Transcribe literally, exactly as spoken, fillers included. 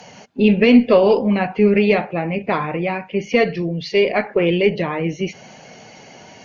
Inventò una teoria planetaria che si aggiunse a quelle già esistenti.